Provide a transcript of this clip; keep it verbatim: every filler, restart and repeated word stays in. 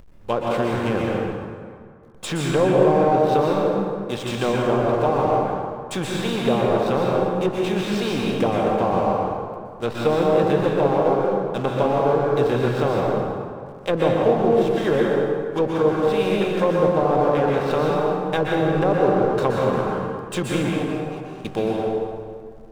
but through him. To know God the Son is to know God the Father. To see God the Son is to see God the Father. The Son is in the Father, and the Father is in the Son. And the Holy Spirit will proceed from the Father and the Son as another Comforter to be people